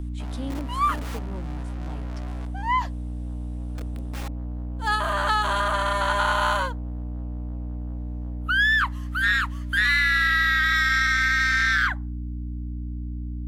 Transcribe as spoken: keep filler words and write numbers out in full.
She came and filled the room with light. Ah! Ah!